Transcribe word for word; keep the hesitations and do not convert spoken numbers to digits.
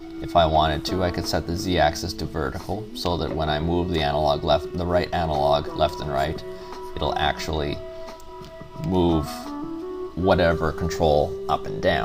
If I wanted to, I could set the z-axis to vertical so that when I move the analog left, the right analog left and right, it'll actually move whatever control up and down.